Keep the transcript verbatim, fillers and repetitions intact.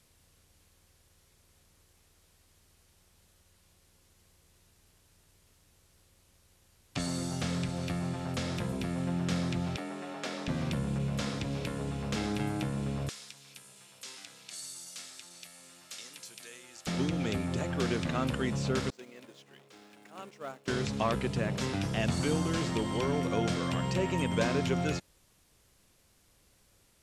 Booming decorative concrete surfacing industry. Contractors, architects, and builders the world over are taking advantage of this